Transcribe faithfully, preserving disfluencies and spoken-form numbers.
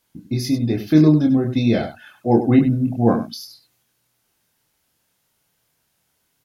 is in the Philonemerdea or ringworms.